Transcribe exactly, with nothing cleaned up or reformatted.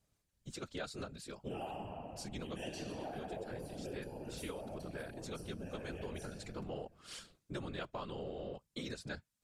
いち学期休んだんですよ。次の学期の幼稚園チャレンジしてしようってことで、いち学期は僕が面倒を見たんですけども、でもね、やっぱあのー、いいですね。